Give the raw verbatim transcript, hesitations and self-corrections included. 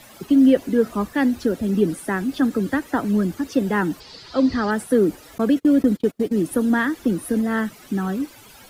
kinh nghiệm đưa khó khăn trở thành điểm sáng trong công tác tạo nguồn phát triển Đảng. Ông Thảo A Sử, Phó Bí thư Thường trực Huyện ủy Sông Mã, tỉnh Sơn La nói: